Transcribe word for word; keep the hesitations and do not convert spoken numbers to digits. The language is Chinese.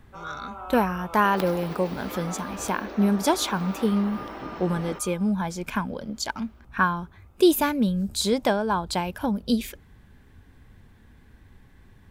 吗？对啊，大家留言跟我们分享一下，你们比较常听我们的节目还是看文章？好，第三名值得老宅控一分。